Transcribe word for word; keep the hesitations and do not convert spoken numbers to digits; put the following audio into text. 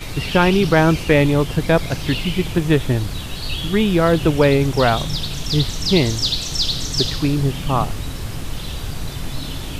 The shiny brown spaniel took up a strategic position, three yards away and growled, his chin between his paws.